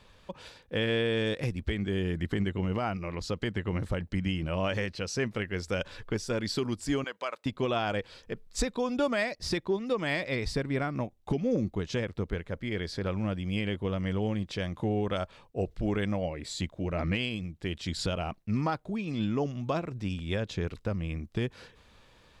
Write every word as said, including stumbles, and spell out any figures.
Eh, eh, dipende, dipende come vanno, lo sapete come fa il P D, no? Eh, c'ha sempre questa, questa risoluzione particolare. Eh, secondo me, secondo me eh, serviranno comunque, certo, per capire se la luna di miele con la Meloni c'è ancora oppure no. Sicuramente ci sarà, ma qui in Lombardia certamente